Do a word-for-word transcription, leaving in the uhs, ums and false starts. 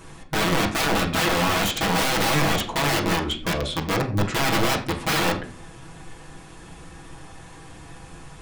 And if that would allow us to ride on as quietly as possible, we'll try to let the